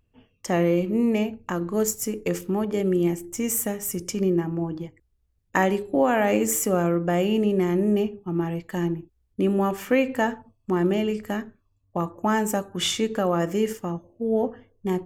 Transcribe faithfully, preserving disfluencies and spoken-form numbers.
tarehe nne Agosti elfu moja mia tisa sitini na moja. Alikuwa rais wa arobaini na nne wa Marekani. Ni Mwafrika Mwamerika wa kwanza kushika wadhifa huo na